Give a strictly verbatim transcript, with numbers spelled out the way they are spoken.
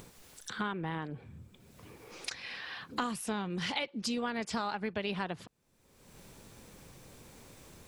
Amen. Awesome. Do you want to tell everybody how to